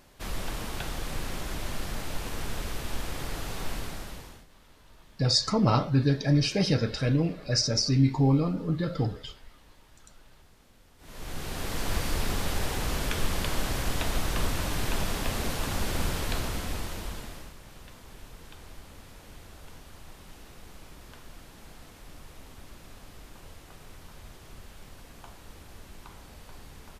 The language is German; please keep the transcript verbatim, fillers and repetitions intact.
Das Komma bewirkt eine schwächere Trennung als das Semikolon und der Punkt.